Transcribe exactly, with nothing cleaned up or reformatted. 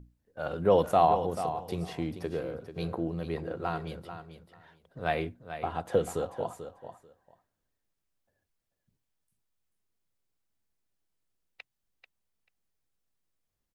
呃肉燥啊或什么进去这个名古屋那边的拉面来把它特色化。